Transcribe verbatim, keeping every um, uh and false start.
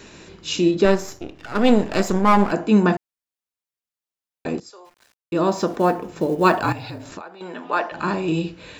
she just, I mean, as a mom, I think my so they all support for what I have, I mean, what I